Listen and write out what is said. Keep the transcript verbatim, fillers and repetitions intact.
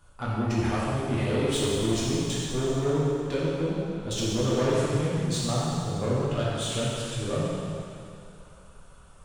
And would you have me behave so brutally to poor Will D'Urberville as to run away from him, this man, the moment I have strength to run?